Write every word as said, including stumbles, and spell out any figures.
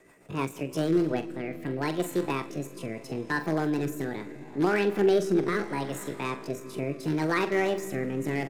Pastor Jamin Wickler from Legacy Baptist Church in Buffalo, Minnesota. More information about Legacy Baptist Church and a library of sermons are